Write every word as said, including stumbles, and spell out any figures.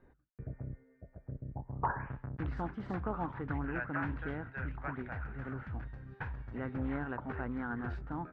Il sentit son corps entrer dans l'eau comme une pierre qui coulait vers le fond. La lumière l'accompagnait un instant,